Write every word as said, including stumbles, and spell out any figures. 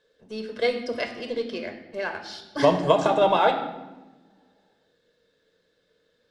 Die verbreek ik toch echt iedere keer, helaas. Want wat gaat er allemaal uit?